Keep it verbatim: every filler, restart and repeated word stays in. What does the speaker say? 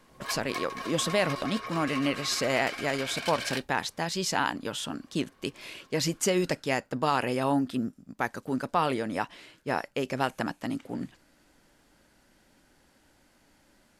portsari, jossa verhot on ikkunoiden edessä ja, ja jossa portsari päästää sisään, jos on kiltti. Ja sitten se yhtäkkiä, että baareja onkin vaikka kuinka paljon ja, ja eikä välttämättä niin kuin